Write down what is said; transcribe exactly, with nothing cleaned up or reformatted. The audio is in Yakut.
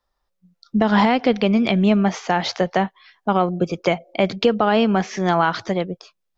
Бэҕэһээ кэргэнин эмиэ массаажтата аҕалбыт этэ, эргэ баҕайы массыыналаахтар эбит